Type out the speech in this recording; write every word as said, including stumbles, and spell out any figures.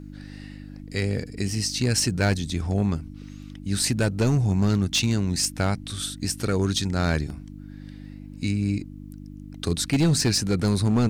É, existia a cidade de Roma e o cidadão romano tinha um status extraordinário. E todos queriam ser cidadãos romanos.